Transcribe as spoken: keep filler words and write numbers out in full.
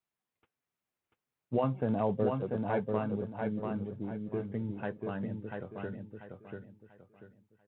Once in Alberta, Once the pipeline would pipeline would be existing pipeline infrastructure.